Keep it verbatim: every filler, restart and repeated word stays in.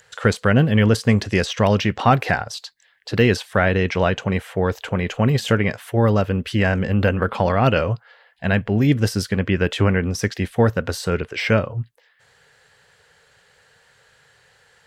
It's Chris Brennan, and you're listening to the Astrology Podcast. Today is Friday, July twenty-fourth, twenty twenty, starting at four eleven p.m. in Denver, Colorado, and I believe this is going to be the two hundred sixty-fourth episode of the show.